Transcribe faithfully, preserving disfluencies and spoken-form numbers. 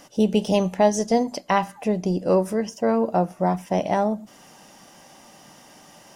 He became president after the overthrow of Rafael.